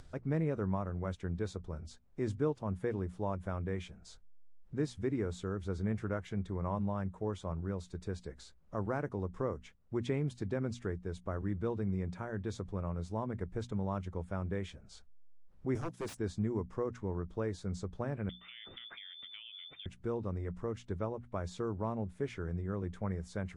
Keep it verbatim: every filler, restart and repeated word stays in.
like many other modern Western disciplines, is built on fatally flawed foundations. This video serves as an introduction to an online course on real statistics, a radical approach, which aims to demonstrate this by rebuilding the entire discipline on Islamic epistemological foundations. We hope this this new approach will replace and supplant an approach built on the approach developed by Sir Ronald Fisher in the early twentieth century.